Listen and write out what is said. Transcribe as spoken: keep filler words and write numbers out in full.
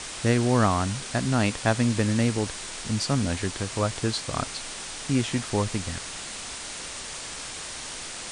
Day wore on. At night, having been enabled in some measure to collect his thoughts, he issued forth again.